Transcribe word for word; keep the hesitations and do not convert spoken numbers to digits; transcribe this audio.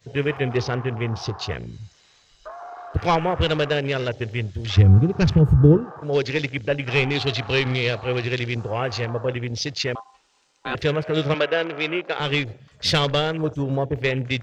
Devletin descendant vin septième. Trois mois après Ramadan, il y a la tête vin douzième. Le classement football, on va dire l'équipe d'Aligrené sorti premier, après on va dire les vin troisième, après les vin septième. Finalement, quand le Ramadan vient, quand arrive Chaban, autour moi peut faire une